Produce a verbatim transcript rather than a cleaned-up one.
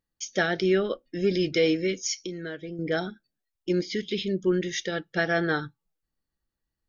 Estadio Willie Davids in Maringá im südlichen Bundesstaat Paraná.